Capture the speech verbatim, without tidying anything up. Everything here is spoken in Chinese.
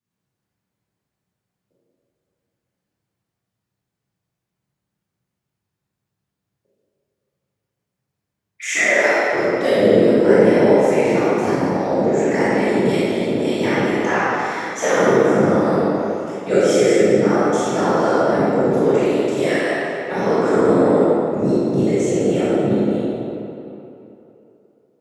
是的，我对你这个观点我非常赞同，就是感觉一年比一年压力大。像有可能，尤其是你刚刚提到的关于工作这一点，然后可能你你的经验，你你